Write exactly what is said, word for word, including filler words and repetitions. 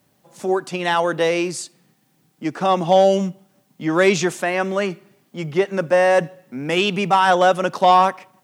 fourteen-hour days. You come home, you raise your family, you get in the bed maybe by eleven o'clock.